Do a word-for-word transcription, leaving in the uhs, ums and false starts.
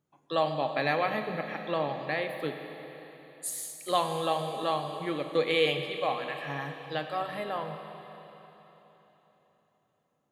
ลองบอกไปแล้วว่าให้คุณพักลองได้ฝึก ลองลองลองอยู่กับตัวเองที่บอกนะคะ แล้วก็ให้ลอง